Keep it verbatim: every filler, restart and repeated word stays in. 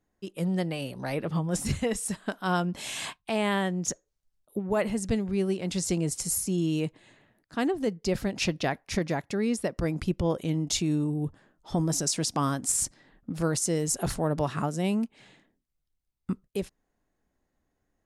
in the name, right, of homelessness. um, and what has been really interesting is to see kind of the different traje- trajectories that bring people into homelessness response versus affordable housing. If